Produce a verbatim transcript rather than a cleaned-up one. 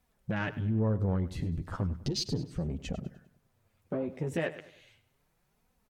that you are going to become distant from each other. Right, because that